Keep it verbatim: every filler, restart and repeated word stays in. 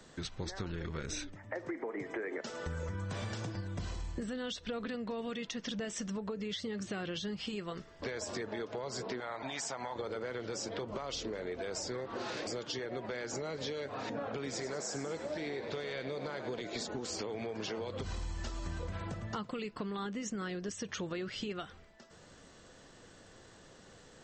uspostavljaju veze. Za naš program govori četrdesetdvogodišnjak zaražen H I V-om. Test je bio pozitivan, nisam mogao da verujem da se to baš meni desilo. Znači jedno beznađe, blizina smrti, to je jedno od najgorih iskustva u mom životu. A koliko mladi znaju da se čuvaju H I V-a?